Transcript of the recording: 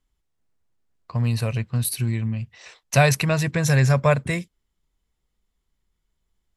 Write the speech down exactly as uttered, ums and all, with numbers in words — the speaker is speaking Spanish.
Comienzo a reconstruirme. ¿Sabes qué me hace pensar esa parte?